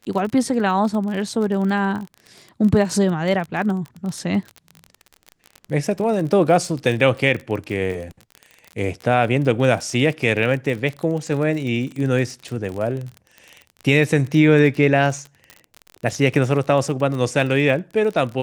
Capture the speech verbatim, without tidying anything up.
igual pienso que la vamos a poner sobre una un pedazo de madera plano, no sé. Exacto, bueno, en todo caso tendremos que ver porque eh, estaba viendo algunas sillas que realmente ves cómo se mueven y, y uno dice, chuta, igual tiene sentido de que las, las sillas que nosotros estamos ocupando no sean lo ideal, pero tampoco